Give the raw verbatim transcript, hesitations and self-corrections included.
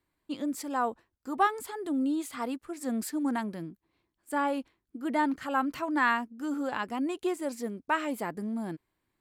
ओनसोलाव गोबां सान्दुंनि सारिफोरजों सोमोनांदों, जाय गोदान खालामथावना गोहो आगाननि गेजेरजों बाहायजादोंमोन।